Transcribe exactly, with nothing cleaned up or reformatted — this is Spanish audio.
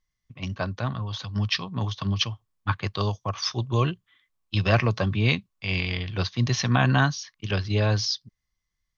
Me encanta, me gusta mucho, me gusta mucho más que todo jugar fútbol y verlo también eh, los fines de semana y los días